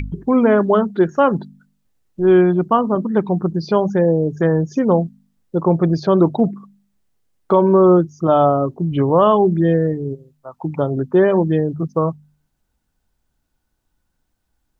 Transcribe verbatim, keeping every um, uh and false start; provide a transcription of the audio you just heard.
poules est moins stressante. Je, je pense dans toutes les compétitions, c'est, c'est ainsi, non? Les compétitions de coupe, comme euh, la Coupe du Roi ou bien la Coupe d'Angleterre ou bien tout ça.